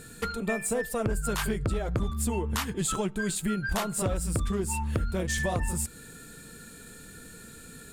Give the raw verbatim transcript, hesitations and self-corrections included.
und dann selbst alles zerfickt. Ja, guck zu, ich roll durch wie ein Panzer, es ist Chris, dein schwarzes